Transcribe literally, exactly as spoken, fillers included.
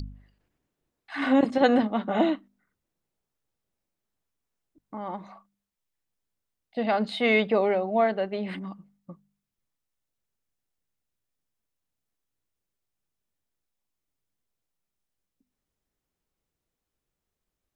真的吗？哦，就想去有人味儿的地方。